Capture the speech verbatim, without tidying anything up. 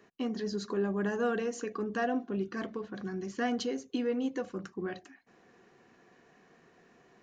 Entre sus colaboradores se contaron Policarpo Fernández Sánchez y Benito Fontcuberta.